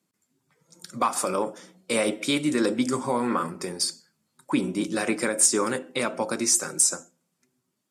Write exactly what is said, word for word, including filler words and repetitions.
Buffalo è ai piedi delle Big Horn Mountains, quindi la ricreazione è a poca distanza.